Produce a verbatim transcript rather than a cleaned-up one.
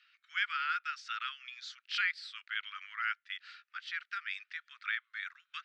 Vada sarà un insuccesso per la Moratti, ma certamente potrebbe rubare